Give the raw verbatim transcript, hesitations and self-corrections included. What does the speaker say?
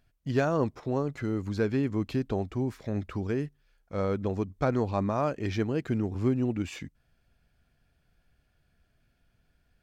Il y a un point que vous avez évoqué tantôt, Franck Touré, euh, dans votre panorama, et j'aimerais que nous revenions dessus.